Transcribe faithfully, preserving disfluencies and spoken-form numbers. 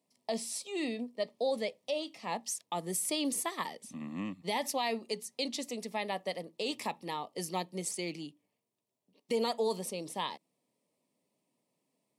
assume that all the A cups are the same size. Mm-hmm. That's why it's interesting to find out that an A cup now is not necessarily, they're not all the same size.